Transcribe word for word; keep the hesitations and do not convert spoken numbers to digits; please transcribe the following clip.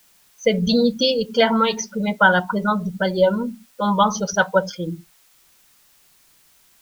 Cette dignité est clairement exprimée par la présence du pallium tombant sur sa poitrine.